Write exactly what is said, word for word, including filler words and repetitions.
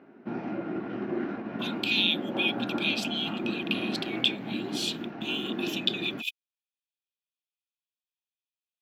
Okay, we're back with the Baseline, the podcast on two wheels. Uh, I think you hit the